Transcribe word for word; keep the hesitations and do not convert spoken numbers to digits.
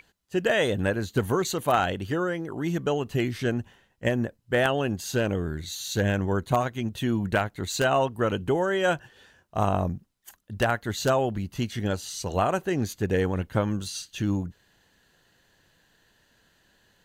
today, and that is Diversified Hearing Rehabilitation and Balance Centers. And we're talking to Doctor Sal Gradadoria. Um, Doctor Sal will be teaching us a lot of things today when it comes to